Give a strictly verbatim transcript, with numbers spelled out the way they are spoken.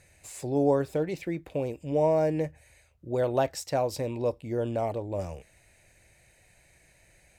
Floor thirty-three point one, where Lex tells him, look, you're not alone.